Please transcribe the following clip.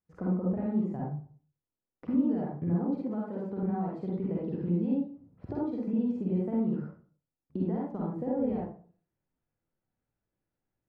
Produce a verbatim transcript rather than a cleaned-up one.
компромисса. Книга научит вас распознавать черты таких людей, в том числе и в себе самих, и даст вам целый ряд